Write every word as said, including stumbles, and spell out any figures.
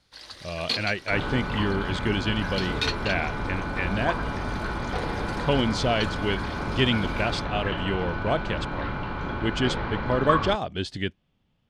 Uh, and I, I think you're as good as anybody at that. And, and that coincides with getting the best out of your broadcast partner, which is a big part of our job, is to get